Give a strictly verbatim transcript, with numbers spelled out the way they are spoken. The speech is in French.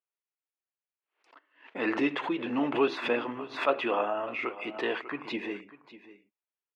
Elle détruit de nombreuses fermes, pâturages et terres cultivées.